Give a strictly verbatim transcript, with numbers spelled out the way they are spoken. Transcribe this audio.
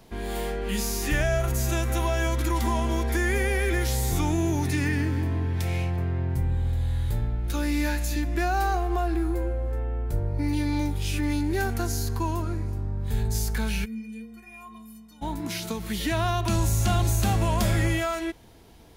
И сердце твое к другому ты лишь судишь, то я тебя молю, не мучь меня тоской. Скажи мне прямо в том, чтоб я был сам собой. Я